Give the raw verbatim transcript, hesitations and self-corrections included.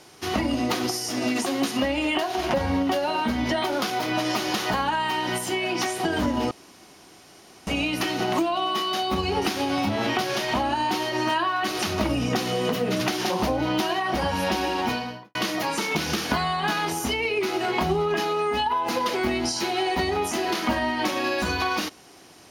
Seasons made up and undone. I taste the seeds that grow within. I like to be there, a home where love begins. I see the moon around and reaching into lands.